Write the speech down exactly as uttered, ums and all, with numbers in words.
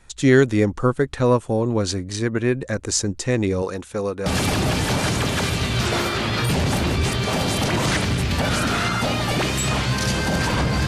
Last year, the imperfect telephone was exhibited at the Centennial in Philadelphia.